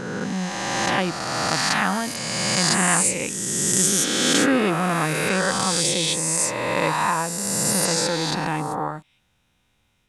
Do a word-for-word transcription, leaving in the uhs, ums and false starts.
type of talent and task. This is truly one of my favorite conversations I've had since I started Design four.